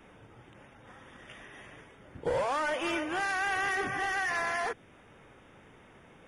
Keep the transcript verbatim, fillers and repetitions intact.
وإذا